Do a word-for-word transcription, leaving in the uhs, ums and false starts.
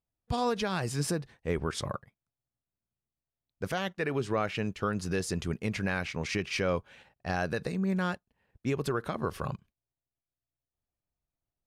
apologized and said, hey, we're sorry. The fact that it was Russian turns this into an international shit show uh, that they may not be able to recover from.